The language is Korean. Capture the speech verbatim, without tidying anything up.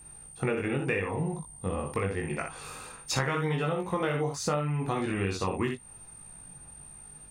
전해드리는 내용 어, 보내드립니다. 자가격리자는 코로나십구 확산 방지를 위해서 위